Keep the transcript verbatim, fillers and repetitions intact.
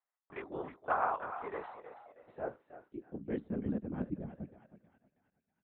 pregunta o quieres y conversa de la temática.